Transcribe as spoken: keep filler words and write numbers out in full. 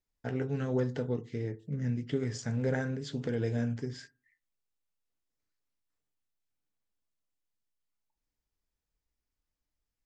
darles una vuelta porque me han dicho que están grandes, súper elegantes.